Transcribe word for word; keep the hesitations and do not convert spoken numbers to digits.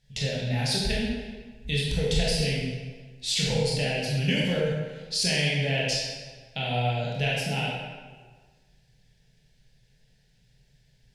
to Mazepin is protesting Stroll's dad's maneuver, saying that uh, that's not